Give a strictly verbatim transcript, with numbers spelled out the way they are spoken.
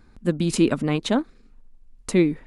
the beauty of nature. Two,